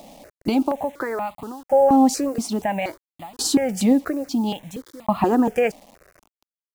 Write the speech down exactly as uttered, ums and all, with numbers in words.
連邦国会はこの法案を審議するため、来週じゅうくにちに時期を早めて